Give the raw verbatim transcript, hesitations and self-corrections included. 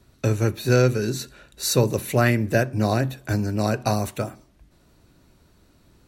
of observers saw the flame that night and the night after.